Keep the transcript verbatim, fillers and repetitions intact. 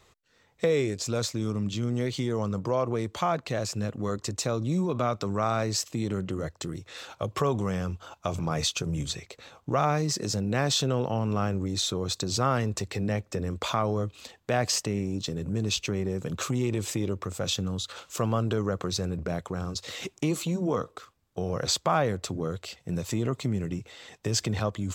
Hey, it's Leslie Odom Junior here on the Broadway Podcast Network to tell you about the Rise Theater Directory, a program of Maestra Music. Rise is a national online resource designed to connect and empower backstage and administrative and creative theater professionals from underrepresented backgrounds. If you work or aspire to work in the theater community, this can help you